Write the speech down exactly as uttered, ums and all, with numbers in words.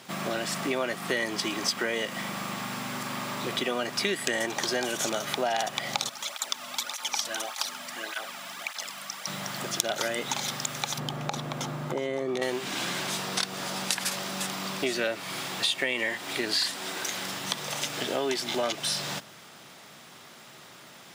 You want, to, you want it thin so you can spray it, but you don't want it too thin because then it'll come out flat. So, I don't know. That's about right. And then use a, a strainer because there's always lumps.